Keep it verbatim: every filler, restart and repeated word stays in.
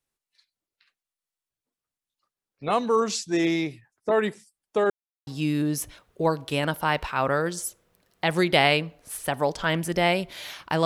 Numbers, the thirty-third. Use Organifi powders every day, several times a day. I love